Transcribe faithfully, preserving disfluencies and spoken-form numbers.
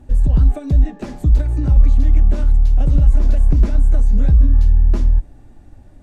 Willst du anfangen, den Takt zu treffen, hab ich mir gedacht. Also lass am besten ganz das rappen.